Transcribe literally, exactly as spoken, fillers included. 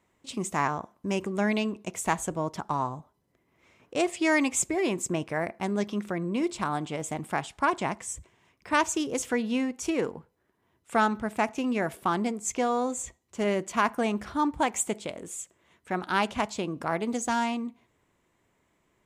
teaching style make learning accessible to all. If you're an experienced maker and looking for new challenges and fresh projects, Craftsy is for you too. From perfecting your fondant skills to tackling complex stitches, from eye-catching garden design